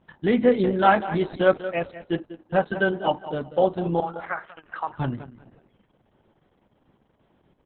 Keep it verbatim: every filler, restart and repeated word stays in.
Later in life, he served as the president of the Baltimore Traction Company.